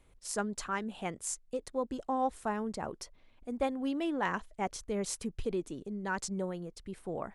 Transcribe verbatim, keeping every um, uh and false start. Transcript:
Some time hence it will be all found out, and then we may laugh at their stupidity in not knowing it before.